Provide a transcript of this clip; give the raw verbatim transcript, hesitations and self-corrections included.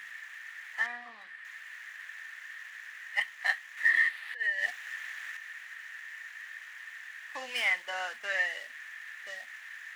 Oh.是负面的，对对。